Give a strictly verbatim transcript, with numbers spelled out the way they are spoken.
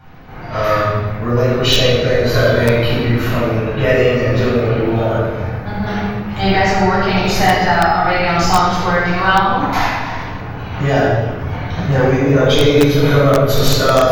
um, relinquishing things that may keep you from getting and doing what you want. Mm-hmm. And you guys are working, you said, uh, already on songs for a new album? Yeah. Yeah, we, you know, J D's been coming up with some stuff.